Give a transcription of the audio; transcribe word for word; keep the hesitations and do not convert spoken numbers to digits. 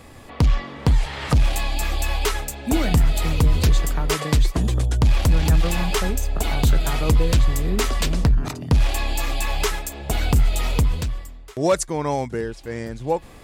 You are now tuned in to Chicago Bears Central, your number one place for all Chicago Bears news and content. What's going on, Bears fans? Welcome